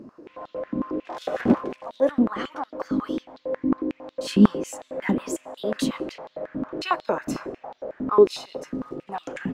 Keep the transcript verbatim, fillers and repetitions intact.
A little louder, Chloe. Jeez, that is ancient. Jackpot. Old shit. Number.